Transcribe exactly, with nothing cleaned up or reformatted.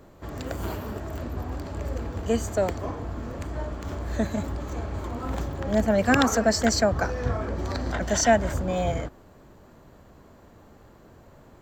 ゲスト皆様いかがお過ごしでしょうか。私はですね